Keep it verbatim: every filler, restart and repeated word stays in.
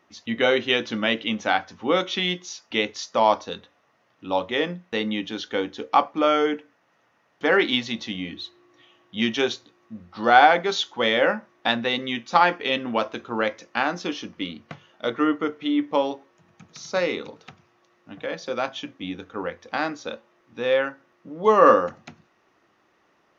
You go here to make interactive worksheets, get started, log in, then you just go to upload. Very easy to use. You just drag a square and then you type in what the correct answer should be. A group of people sailed. Okay, so that should be the correct answer. There were